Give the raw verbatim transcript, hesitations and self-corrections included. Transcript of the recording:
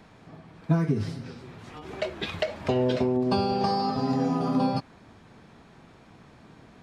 Nagis.